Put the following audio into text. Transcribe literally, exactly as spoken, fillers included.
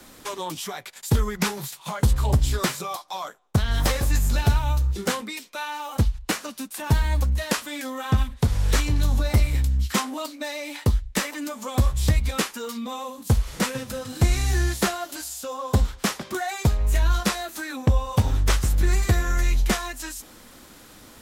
but on track. Stewie moves, hearts, cultures are art. This is loud, don't be proud. Go to time with every rhyme. Leading the way, come what may. Paving the road, shake up the modes. We're the leaders of the soul. Break down every wall. Spirit guides us.